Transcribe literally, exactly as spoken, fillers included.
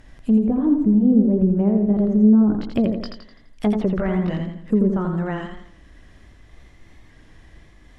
In God's name, Lady Mary, that is not it, answered Brandon, who was on the raft.